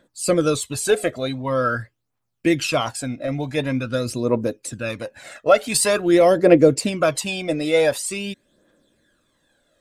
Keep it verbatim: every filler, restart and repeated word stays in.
some of those specifically were big shocks, and, and we'll get into those a little bit today. But like you said, we are going to go team by team in the A F C.